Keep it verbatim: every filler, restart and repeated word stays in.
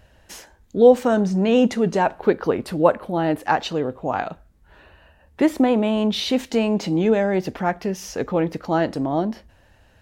Law firms need to adapt quickly to what clients actually require. This may mean shifting to new areas of practice according to client demand.